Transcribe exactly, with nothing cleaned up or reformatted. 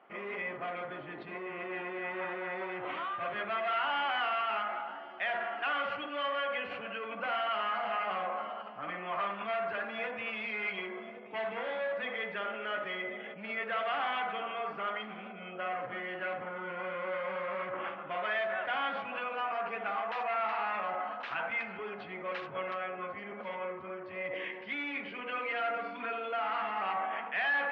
ভালোবেসেছে। তবে বাবা একটা শুধু আমাকে সুযোগ দাও, আমি মুহাম্মদ জানিয়ে দিই কবর থেকে জান্নাতে নিয়ে যাওয়ার জন্য জামিনদার হয়ে যাব। বাবা একটা সুযোগ আমাকে দাও বাবা। হাদিস বলছি, গল্প নয়, নবীর কল বলছে। কি সুযোগ ইয়া রাসূলুল্লাহ? এক